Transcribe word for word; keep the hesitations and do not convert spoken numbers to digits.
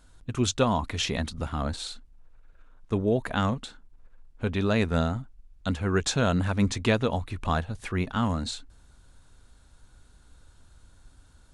It was dark as she entered the house. The walk out, her delay there, and her return having together occupied her three hours.